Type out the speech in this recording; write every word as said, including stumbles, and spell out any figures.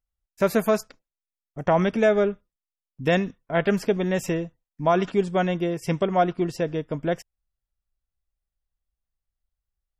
सबसे first atomic level, then atoms के मिलने से मॉलिक्यूल्स बनेंगे, सिंपल मॉलिक्यूल से आगे कम्प्लेक्स